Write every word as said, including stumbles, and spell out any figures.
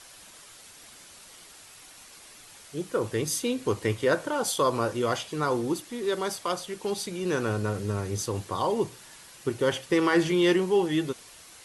Então, tem sim, pô, tem que ir atrás só, mas eu acho que na U S P é mais fácil de conseguir, né, na, na, na- em São Paulo, porque eu acho que tem mais dinheiro envolvido.